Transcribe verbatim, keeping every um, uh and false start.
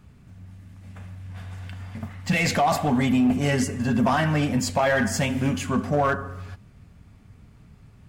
Today's gospel reading is the divinely inspired Saint Luke's report